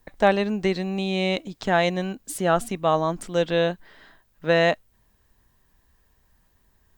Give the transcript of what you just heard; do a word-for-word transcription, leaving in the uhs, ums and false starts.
Karakterlerin derinliği, hikayenin siyasi bağlantıları ve